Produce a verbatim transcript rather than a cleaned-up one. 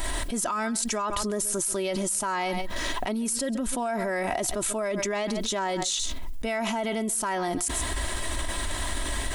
His arms dropped listlessly at his side, and he stood before her as before a dread judge, bareheaded and silent.